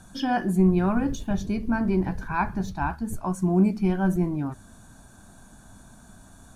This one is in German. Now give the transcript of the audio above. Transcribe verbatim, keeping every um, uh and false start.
Unter Seigniorage versteht man den Ertrag des Staates aus monetärer Seigniorage.